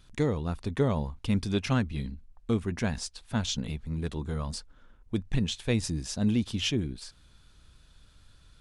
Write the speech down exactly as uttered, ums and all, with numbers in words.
Girl after girl came to the tribune, overdressed, fashion-aping little girls, with pinched faces and leaky shoes.